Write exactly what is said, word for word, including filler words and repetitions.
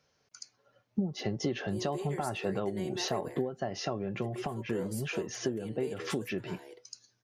目前继承交通大学的武校多在校园中放置饮水思源杯的复制品。